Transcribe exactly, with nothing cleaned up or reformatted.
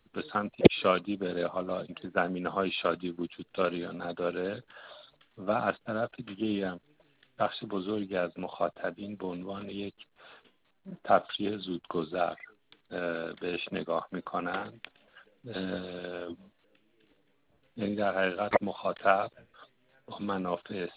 به سمت شادی بره، حالا اینکه زمینه‌های شادی وجود داره یا نداره. و از طرف دیگه هم بخش بزرگی از مخاطبین به عنوان یک تفریح زودگذر بهش نگاه میکنند. یعنی در حقیقت مخاطب با منافع